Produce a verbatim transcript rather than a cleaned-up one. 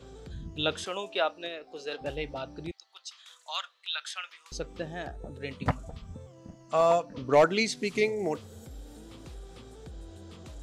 लक्षणों की आपने कुछ देर पहले ही बात करी, तो कुछ और लक्षण भी हो सकते हैं ब्रेन ट्यूमर? Broadly speaking